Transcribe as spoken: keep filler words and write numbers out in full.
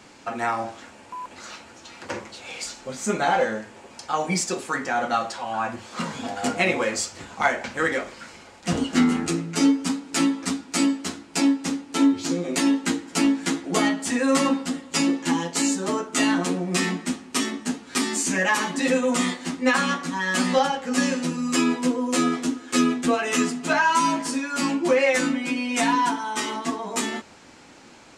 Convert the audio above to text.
Now. Jeez, what's the matter? Oh, he's still freaked out about Todd. Uh, Anyways, alright, here we go. You're singing. What do you act so down? Said I do not have a clue, but it's bound to wear me out.